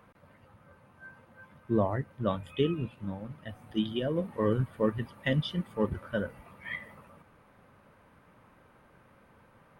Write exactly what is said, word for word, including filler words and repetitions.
Lord Lonsdale was known as the Yellow Earl for his penchant for the colour.